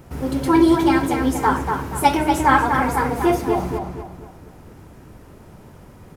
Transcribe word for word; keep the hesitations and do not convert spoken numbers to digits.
We do twenty counts and restart. Second restart occurs on the fifth wall.